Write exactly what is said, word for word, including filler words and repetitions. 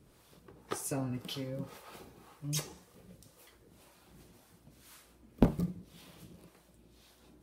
Sonic you. Mm.